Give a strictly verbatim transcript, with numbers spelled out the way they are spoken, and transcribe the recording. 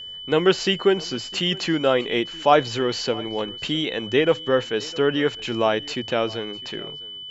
Number sequence is T two nine eight five zero seven one P and date of birth is thirtieth of July two thousand two.